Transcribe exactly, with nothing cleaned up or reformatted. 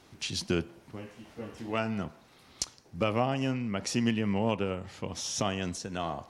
which is the twenty twenty-one Bavarian Maximilian Order for Science and Art.